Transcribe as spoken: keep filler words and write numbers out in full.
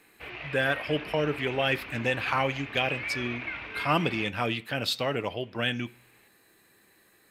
that whole part of your life, and then how you got into comedy and how you kind of started a whole brand new